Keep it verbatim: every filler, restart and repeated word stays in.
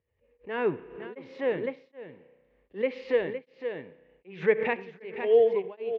No, no, listen, listen, listen, listen. He's repetitive all the way